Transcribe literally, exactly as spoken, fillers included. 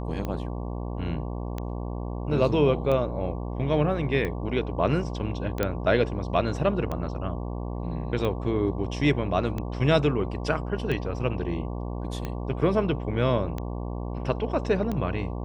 뭐 해가지고. 음. 근데 그래서 나도 약간 어 공감을 하는 게 우리가 또 많은 점 약간 나이가 들면서 많은 사람들을 만나잖아. 음, 그래서 그 뭐 주위에 보면 많은 분야들로 이렇게 쫙 펼쳐져 있잖아 사람들이. 그치. 그래서 그런 사람들 보면 다 똑같아 하는 말이